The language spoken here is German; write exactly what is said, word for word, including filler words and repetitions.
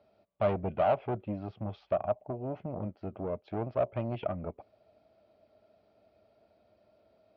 Bei Bedarf wird dieses Muster abgerufen und situationsabhängig angepasst.